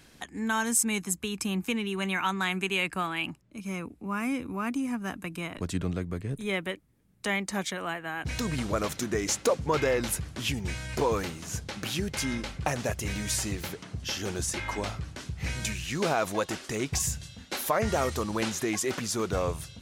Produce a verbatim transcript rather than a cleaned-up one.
Not as smooth as B T Infinity when you're online video calling. Okay, why why do you have that baguette? What, you don't like baguette? Yeah, but don't touch it like that. To be one of today's top models, you need poise, beauty, and that elusive je ne sais quoi. Do you have what it takes? Find out on Wednesday's episode of